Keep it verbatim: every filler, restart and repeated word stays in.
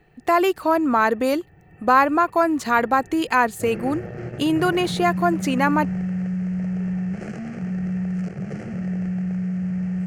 Italy ᱠᱷᱚᱱ marble, Burma ᱠᱷᱚᱱ ᱡᱷᱟᱲᱵᱟᱹᱛᱤ ᱟᱨ ᱥᱮᱜᱩᱱ, Indonesia ᱠᱷᱚᱱ ᱪᱤᱱᱟᱢᱟᱴᱤ